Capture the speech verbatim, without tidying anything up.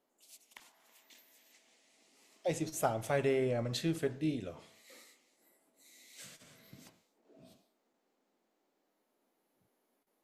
ไอ้สิบสามไฟเดย์อะมันชื่อเฟดดี้เหรอ